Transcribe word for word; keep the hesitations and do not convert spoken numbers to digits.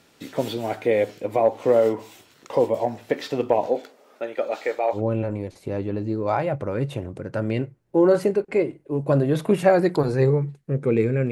It comes in like a, a Velcro cover on fixed to the bottle. Then you got like a Velcro. O en la universidad yo les digo, ay, aprovechenlo, pero también uno siento que uh, cuando yo escuchaba ese consejo en el colegio, en la